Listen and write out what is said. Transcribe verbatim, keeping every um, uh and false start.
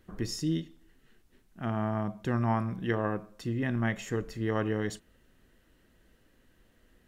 P C, uh, turn on your T V and make sure T V audio is